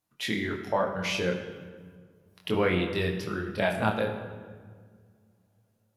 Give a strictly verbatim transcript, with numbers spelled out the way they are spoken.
to your partnership the way you did through death. Not that